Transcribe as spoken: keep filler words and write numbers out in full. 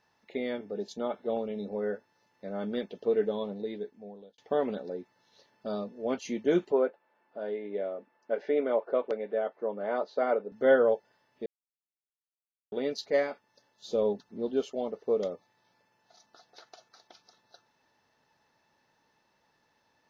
can, but it's not going anywhere, and I meant to put it on and leave it more or less permanently. Uh, once you do put a, uh, a female coupling adapter on the outside of the barrel, it's a lens cap, so you'll just want to put a